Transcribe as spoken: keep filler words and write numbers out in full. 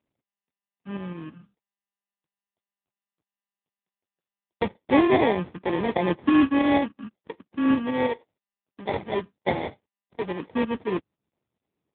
うん。え、全然知ってる。なんかね、チーズ、チーズが入って、ちょっとチーズチーズ